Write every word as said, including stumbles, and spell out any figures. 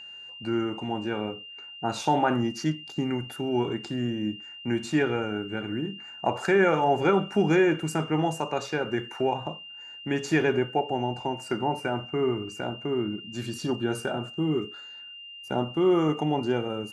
de, comment dire, heu, un champ magnétique qui nous tou qui nous tire, heu, vers lui. Après, heu, en vrai, on pourrait tout simplement s'attacher à des poids, mais tirer des poids pendant trente secondes, c'est un peu c'est un peu difficile ou bien c'est un peu c'est un peu, comment dire, heu